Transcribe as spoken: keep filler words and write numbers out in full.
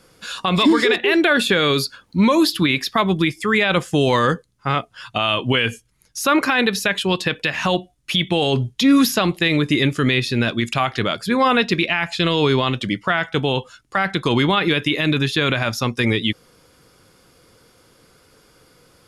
Um, but we're going to end our shows most weeks, probably three out of four, uh, uh, with some kind of sexual tip to help people do something with the information that we've talked about. Because we want it to be actionable. We want it to be practical. Practical. We want you at the end of the show to have something that you